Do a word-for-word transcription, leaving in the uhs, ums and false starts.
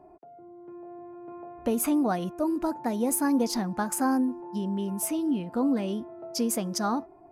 被稱為東北第一山嘅長白山，延綿千餘公里，鑄成咗